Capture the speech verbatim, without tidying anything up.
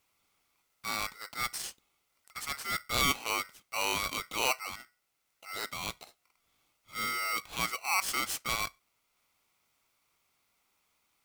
Uh, it's essentially an unhooked of a gun, and uh, it has assets that